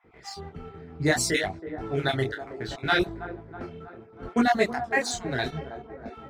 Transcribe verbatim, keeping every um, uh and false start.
ya sea una meta profesional. Una meta personal